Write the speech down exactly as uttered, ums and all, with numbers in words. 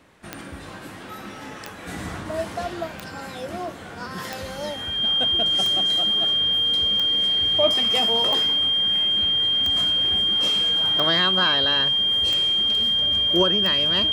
ไม่ต้องมาถ่ายรูปตายเลยโคตรเป็นเจ้าโหทำไมห้ามถ่ายล่ะกลัวที่ไหนไหม